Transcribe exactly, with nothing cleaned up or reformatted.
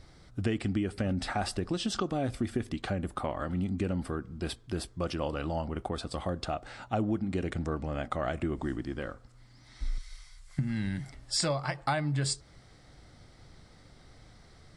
they can be a fantastic, let's just go buy a three fifty kind of car. I mean, you can get them for this this budget all day long, but of course that's a hard top. I wouldn't get a convertible in that car. I do agree with you there. Hmm. So I, I'm just